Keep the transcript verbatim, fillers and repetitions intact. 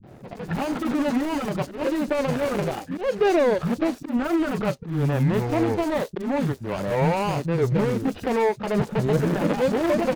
監督の妙なのか、プロデューサーの妙なのか、なんだろう、形って何なのかっていうね、めちゃめちゃね、エモいですよ、あれ。で、分析家の方の、分析家